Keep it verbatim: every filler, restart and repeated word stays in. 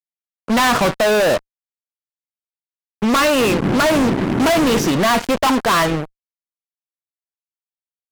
หน้าเคาน์เตอร์ไม่ไม่ไม่มีสีหน้าที่ต้องการ